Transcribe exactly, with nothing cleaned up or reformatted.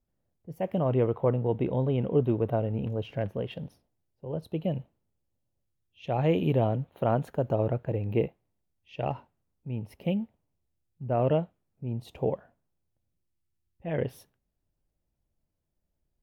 The second audio recording will be only in Urdu without any English translations. So let's begin. Shah-e-Iran France ka daura karenge. Shah means king. Daura means tour. Paris.